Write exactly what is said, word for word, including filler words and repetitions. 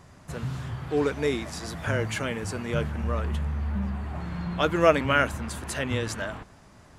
And all it needs is a pair of trainers and the open road. I've been running marathons for ten years now.